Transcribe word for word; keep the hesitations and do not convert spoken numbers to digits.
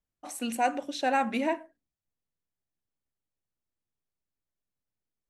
افصل ساعات بخش العب بيها.